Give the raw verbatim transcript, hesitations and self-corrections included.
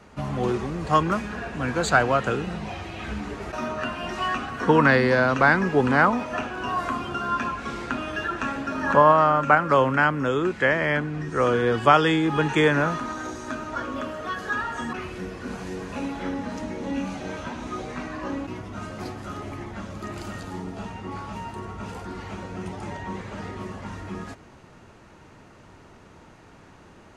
Mùi cũng thơm lắm, mình có xài qua thử. Khu này bán quần áo, có bán đồ nam nữ, trẻ em, rồi vali bên kia nữa.